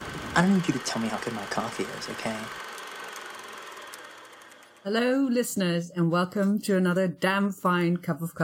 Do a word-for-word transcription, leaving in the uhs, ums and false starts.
I don't need you to tell me how good my coffee is, okay? Hello, listeners, and welcome to another damn fine cup of coffee.